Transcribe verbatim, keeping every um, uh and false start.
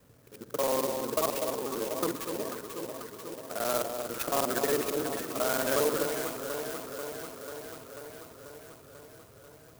Congregation,